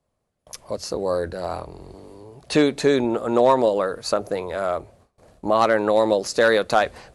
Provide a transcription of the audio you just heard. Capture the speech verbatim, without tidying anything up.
what's the word, um, too, too normal or something, uh, modern normal stereotype.